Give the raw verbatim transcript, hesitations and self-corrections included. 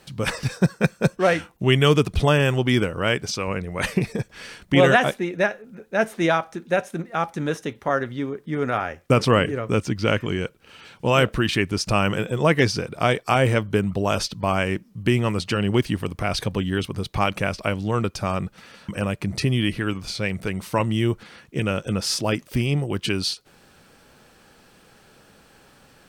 but right. we know that the plan will be there, right? So anyway, Peter, well, that's I, the that that's the opti- that's the optimistic part of you you and I. That's right. You know. That's exactly it. Well, I appreciate this time, and, and like I said, I I have been blessed by being on this journey with you for the past couple of years with this podcast. I've learned a ton, and I continue to hear the same thing from you in a in a slight theme, which is